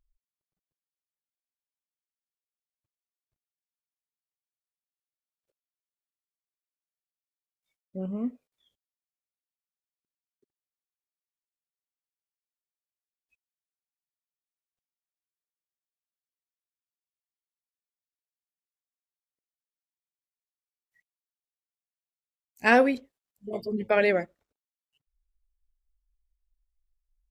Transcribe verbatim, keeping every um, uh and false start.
Mhm. Ah oui, j'ai entendu parler, ouais.